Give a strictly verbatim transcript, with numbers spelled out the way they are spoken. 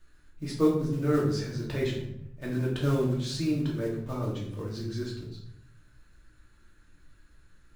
He spoke with nervous hesitation and in a tone which seemed to make apology for his existence.